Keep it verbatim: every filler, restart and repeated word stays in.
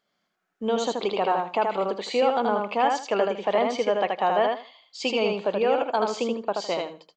No s'aplicarà cap reducció en el cas que la diferència detectada siga inferior al cinc per cent.